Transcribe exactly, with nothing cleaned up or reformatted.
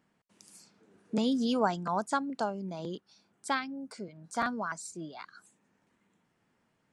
你以為我針對你爭權爭話事呀？